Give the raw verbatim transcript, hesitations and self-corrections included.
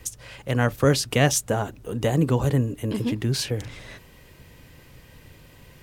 And our first guest, uh, Danny, go ahead and, and mm-hmm. introduce her.